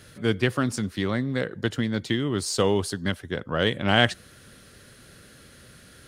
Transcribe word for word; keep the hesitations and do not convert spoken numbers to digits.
the difference in feeling there between the two was so significant, right? And I actually